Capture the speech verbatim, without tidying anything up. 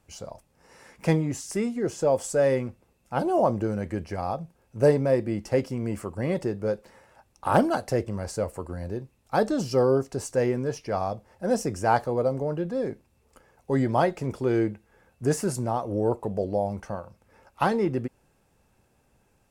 yourself? Can you see yourself saying, I know I'm doing a good job. They may be taking me for granted, but I'm not taking myself for granted. I deserve to stay in this job, and that's exactly what I'm going to do. Or you might conclude, this is not workable long term. I need to be